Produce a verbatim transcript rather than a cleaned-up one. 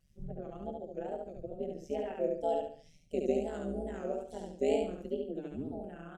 reclamando posgrado, que como bien decía la rectora, que tengan una vuestra de matrícula, ¿no? Una